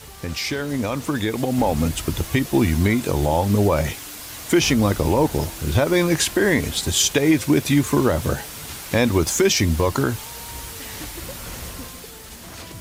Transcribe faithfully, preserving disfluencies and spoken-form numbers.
and sharing unforgettable moments with the people you meet along the way. Fishing like a local is having an experience that stays with you forever. And with Fishing Booker,